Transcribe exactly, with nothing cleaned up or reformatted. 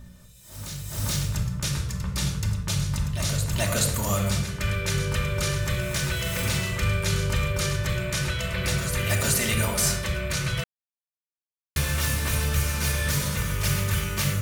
Lacoste pour hommes. Lacoste, Lacoste élégance.